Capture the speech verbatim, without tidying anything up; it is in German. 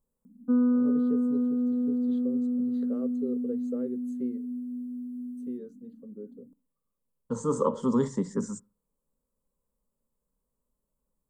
Da habe ich jetzt eine fünfzig fünfzig Chance und ich rate oder ich sage C. C ist nicht von Goethe. Das ist absolut richtig. Es ist